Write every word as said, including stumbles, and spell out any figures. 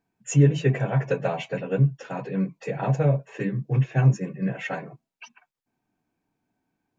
Zierliche Charakterdarstellerin trat im Theater, Film und Fernsehen in Erscheinung.